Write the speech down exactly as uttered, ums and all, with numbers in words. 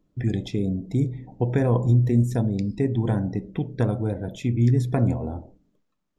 più recenti, operò intensamente durante tutta la guerra civile spagnola.